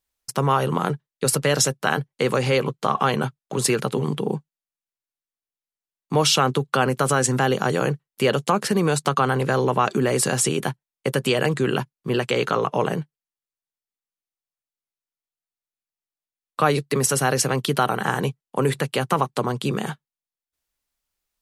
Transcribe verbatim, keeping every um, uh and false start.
maailmaan, jossa persettään ei voi heiluttaa aina, kun siltä tuntuu. Moshaan tukkaani tasaisin väliajoin, tiedottaakseni myös takanani vellovaa yleisöä siitä, että tiedän kyllä, millä keikalla olen. Kaiuttimissa särisevän kitaran ääni on yhtäkkiä tavattoman kimeä.